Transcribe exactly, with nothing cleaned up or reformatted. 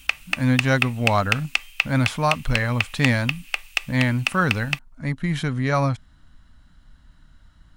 and a jug of water, and a slop pail of tin, and further, a piece of yellow